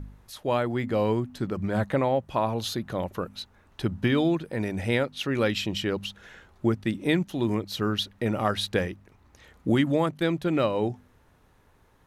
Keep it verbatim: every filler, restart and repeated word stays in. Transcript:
That's why we go to the Mackinac Policy Conference, to build and enhance relationships with the influencers in our state. We want them to know